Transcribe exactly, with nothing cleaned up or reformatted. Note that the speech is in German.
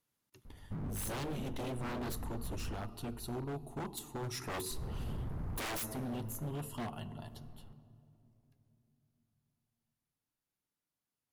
Seine Idee war das kurze Schlagzeug-Solo kurz vor Schluss, das den letzten Refrain einleitet.